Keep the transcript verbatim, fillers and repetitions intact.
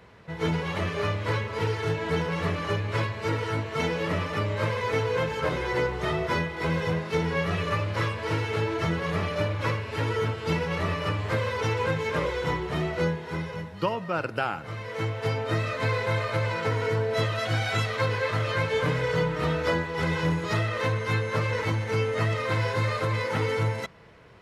Dobar dan.